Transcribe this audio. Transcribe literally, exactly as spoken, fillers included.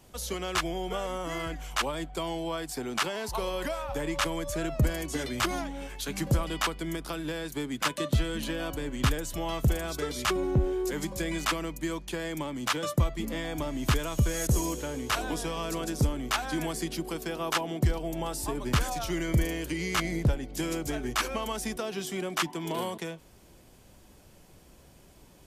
Woman, white on white, c'est le dress code. Daddy going to the bank, baby. Je récupère de quoi te mettre à l'aise, baby. T'inquiète, je gère, baby. Laisse-moi faire, baby. Everything is gonna be okay, mami. Just papi and mami. Fais la fête toute la nuit. On sera loin des ennuis. Dis-moi si tu préfères avoir mon cœur ou ma C B. Si tu le mérites, allez deux, bébé. Mamacita, je suis l'homme qui te manque.